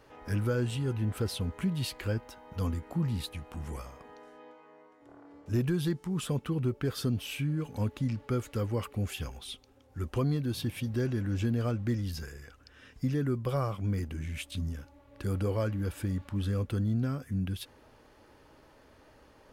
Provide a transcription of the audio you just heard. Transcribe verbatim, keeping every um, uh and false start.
elle va agir d'une façon plus discrète dans les coulisses du pouvoir. Les deux époux s'entourent de personnes sûres en qui ils peuvent avoir confiance. Le premier de ces fidèles est le général Bélisaire. Il est le bras armé de Justinien. Théodora lui a fait épouser Antonina, une de ses...